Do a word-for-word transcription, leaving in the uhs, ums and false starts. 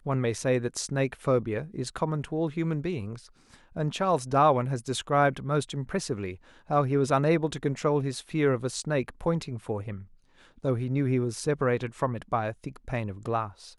One may say that snake phobia is common to all human beings, and Charles Darwin has described most impressively how he was unable to control his fear of a snake pointing for him, though he knew he was separated from it by a thick pane of glass.